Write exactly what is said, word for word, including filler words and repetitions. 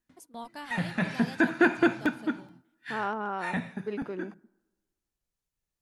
बस मौका है कि ज्यादा चैंपियंस लीग कर सकूं। हाँ हाँ बिल्कुल।